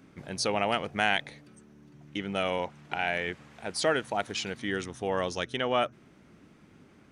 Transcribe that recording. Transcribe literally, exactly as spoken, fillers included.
And so when I went with Mac, even though I had started fly fishing a few years before, I was like, you know what?